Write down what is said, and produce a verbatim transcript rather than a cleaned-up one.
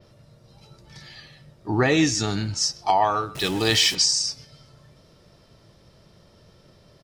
Raisins are delicious.